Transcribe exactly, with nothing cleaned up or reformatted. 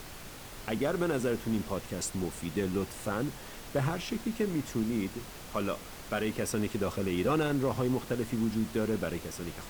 اگر به نظرتون این پادکست مفیده، لطفاً به هر شکلی که میتونید، حالا برای کسانی که داخل ایرانن راههای مختلفی وجود داره، برای کسانی که